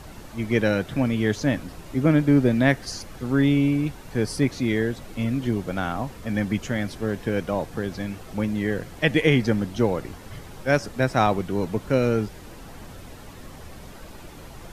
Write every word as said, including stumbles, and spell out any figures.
you get a twenty year sentence. You're going to do the next three to six years in juvenile and then be transferred to adult prison when you're at the age of majority. That's that's how I would do it, because